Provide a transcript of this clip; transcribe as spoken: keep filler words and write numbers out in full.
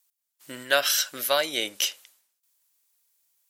Nachmhaígh